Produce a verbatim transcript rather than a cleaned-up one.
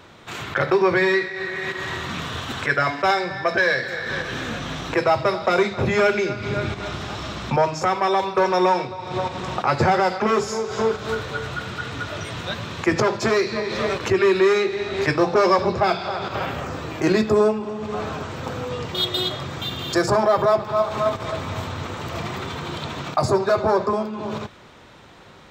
Kadugabe kedaptang mate kedaptang tarik tiani monsa malam donalong ajaga klus kicokce kilele kidoko gaputat ilitum cesong rap rap asong japo tum